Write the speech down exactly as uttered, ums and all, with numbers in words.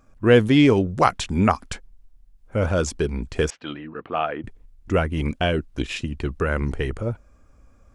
"Reveal what not?" her husband testily replied, dragging out the sheet of brown paper.